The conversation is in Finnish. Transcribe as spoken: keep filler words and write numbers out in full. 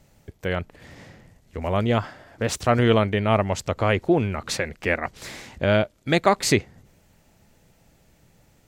Jumalan ja Västra Nylandin armosta Kai Kunnaksen kerran. Me kaksi